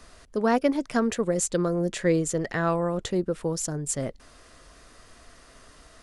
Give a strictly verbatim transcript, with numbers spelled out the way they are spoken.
The wagon had come to rest among the trees an hour or two before sunset.